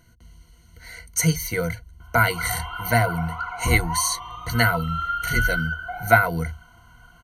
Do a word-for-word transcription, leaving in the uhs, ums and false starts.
Teithiwr, baich, fewn, hiws, pnawn, rhythm, fawr.